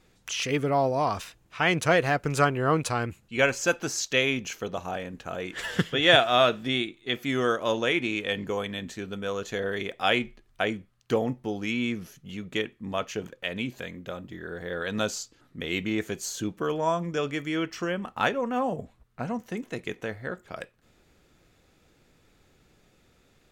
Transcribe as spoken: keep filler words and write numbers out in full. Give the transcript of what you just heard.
shave it all off. High and tight happens on your own time. You got to set the stage for the high and tight. But yeah, uh, the if you're a lady and going into the military, I I don't believe you get much of anything done to your hair. Unless maybe if it's super long, they'll give you a trim. I don't know. I don't think they get their hair cut.